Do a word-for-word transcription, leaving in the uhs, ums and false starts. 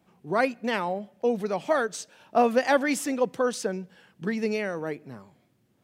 right now over the hearts of every single person breathing air right now.